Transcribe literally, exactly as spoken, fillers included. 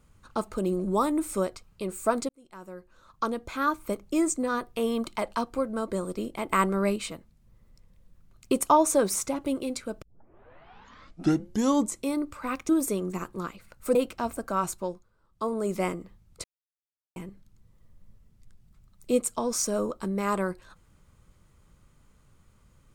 of putting one foot in front of the other on a path that is not aimed at upward mobility and admiration. It's also stepping into a that builds in practicing that life for the sake of the gospel, only then to again. It's also a matter